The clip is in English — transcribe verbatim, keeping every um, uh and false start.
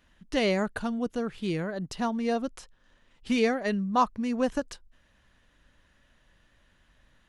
dare come with her here and tell me of it, here and mock me with it?"